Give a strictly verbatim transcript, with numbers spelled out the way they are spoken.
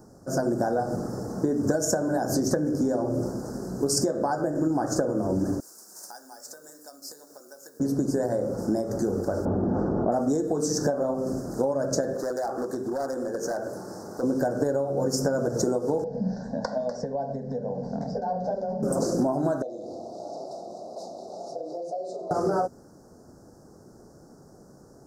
सब निकाला, फिर दस साल मैंने असिस्टेंट किया हूँ, उसके बाद मैं मास्टर बना हूँ। मैं आज मास्टर में कम से कम पंद्रह से बीस पिक्चर है नेट के ऊपर, और अब यही कोशिश कर रहा हूँ और अच्छा चले। आप लोग की दुआ रहे मेरे साथ, तो मैं करते रहो और इस तरह बच्चे लोग को आशीर्वाद देते रहो। सर आपका नाम? मोहम्मद अली।